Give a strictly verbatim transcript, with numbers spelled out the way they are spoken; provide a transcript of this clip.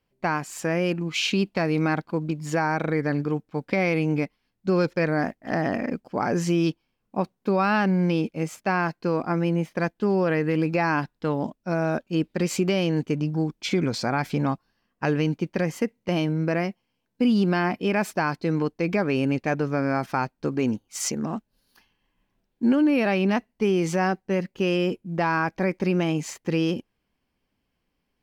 tassa è l'uscita di Marco Bizzarri dal gruppo Kering, dove per eh, quasi otto anni è stato amministratore delegato eh, e presidente di Gucci, lo sarà fino al ventitré settembre. Prima era stato in Bottega Veneta, dove aveva fatto benissimo. Non era in attesa perché da tre trimestri